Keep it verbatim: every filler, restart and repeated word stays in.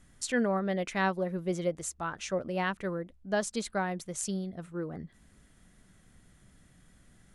Mister Norman, a traveler who visited the spot shortly afterward, thus describes the scene of ruin.